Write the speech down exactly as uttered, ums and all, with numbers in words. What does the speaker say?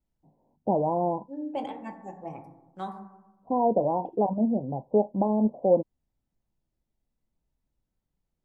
แต่ว่าอืมเป็นอาการแปลกๆเนาะใช่แต่ว่าเราไม่เห็นแบบพวกบ้านคน